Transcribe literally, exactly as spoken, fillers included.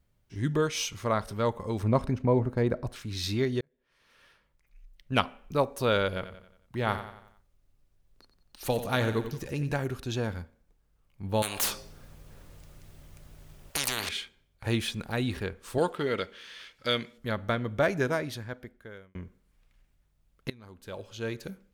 Hubers vraagt welke overnachtingsmogelijkheden adviseer je? Nou, dat uh, ja, valt eigenlijk ook niet eenduidig te zeggen. Want ieder heeft zijn eigen voorkeuren. Um, ja, bij mijn beide reizen heb ik um, in een hotel gezeten.